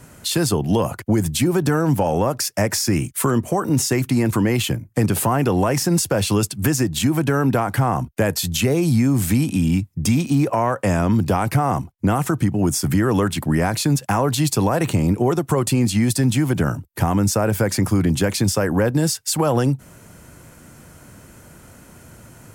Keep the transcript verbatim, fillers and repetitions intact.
Chiseled look with Juvederm Volux X C for important safety information. And to find a licensed specialist, visit Juvederm dot com. That's J U V E D E R M dot com. Not for people with severe allergic reactions, allergies to lidocaine, or the proteins used in Juvederm. Common side effects include injection site redness, swelling,